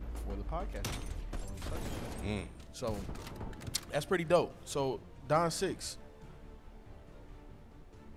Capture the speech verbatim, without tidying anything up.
for the podcast. Mm. So that's pretty dope. So Don Six,